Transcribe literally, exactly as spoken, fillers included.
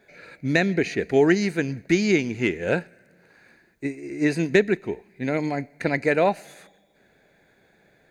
membership or even being here isn't biblical. You know, am I, can I get off?